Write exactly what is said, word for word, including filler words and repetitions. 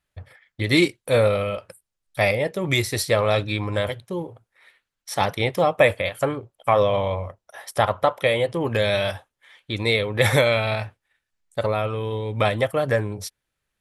Jadi eh, kayaknya tuh bisnis yang lagi menarik tuh saat ini tuh apa ya, kayak kan kalau startup kayaknya tuh udah ini ya udah terlalu banyak lah, dan